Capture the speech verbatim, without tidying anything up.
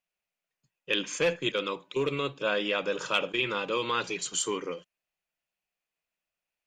El céfiro nocturno traía del jardín aromas y susurros.